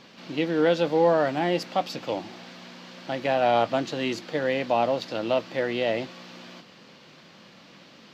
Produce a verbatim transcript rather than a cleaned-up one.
Give your reservoir a nice popsicle. I got a bunch of these Perrier bottles because I love Perrier.